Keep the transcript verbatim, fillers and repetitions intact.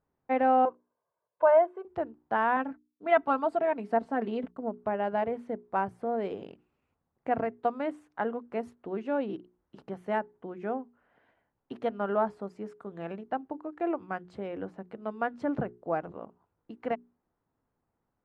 Pero puedes intentar, mira, podemos organizar salir como para dar ese paso de que retomes algo que es tuyo y, y que sea tuyo y que no lo asocies con él, ni tampoco que lo manche él, o sea, que no manche el recuerdo. Y cre-